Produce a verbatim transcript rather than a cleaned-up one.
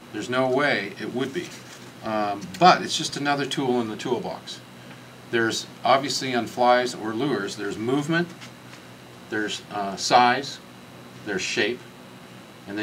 There's no way it would be. Um, but it's just another tool in the toolbox. There's obviously on flies or lures, there's movement, there's uh, size, there's shape,